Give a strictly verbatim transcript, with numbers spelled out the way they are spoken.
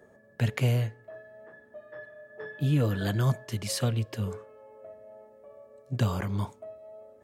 perché io la notte di solito dormo.